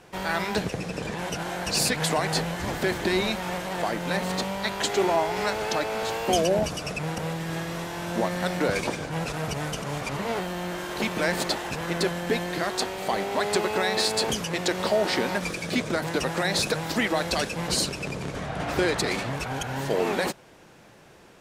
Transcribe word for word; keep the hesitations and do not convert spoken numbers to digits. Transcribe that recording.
And six right, fifty, five left, extra long, tightens four, one hundred. Keep left, into big cut, five right of a crest, into caution, keep left of a crest, three right tightens, thirty, four left.